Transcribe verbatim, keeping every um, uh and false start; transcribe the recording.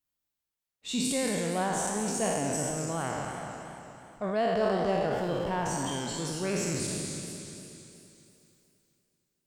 She stared at her last three seconds of her life. A red double-decker full of passengers was racing.